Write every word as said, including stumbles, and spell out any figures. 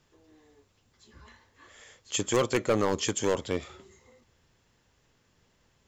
четвертый канал четвертый